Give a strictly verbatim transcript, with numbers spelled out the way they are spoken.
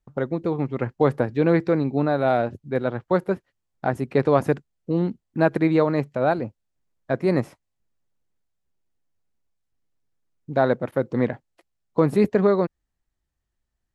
preguntas con sus respuestas. Yo no he visto ninguna de las, de las respuestas, así que esto va a ser un- una trivia honesta. Dale, ¿la tienes? Dale, perfecto. Mira, consiste el juego